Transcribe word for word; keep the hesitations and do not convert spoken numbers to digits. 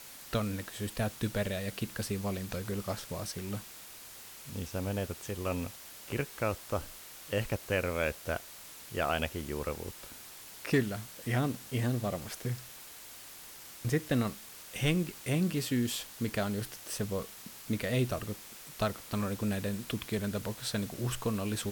todennäköisyys tehdä typeriä ja kitkaisia valintoja kyllä kasvaa silloin. Niin sä menetät silloin kirkkautta, ehkä terveyttä ja ainakin juurevuutta. Kyllä, ihan, ihan varmasti. Sitten on henk- henkisyys, mikä on just, että se voi, mikä ei tarko- tarkoittanut niin kuin näiden tutkijoiden tapauksessa niin kuin uskonnollisuutta,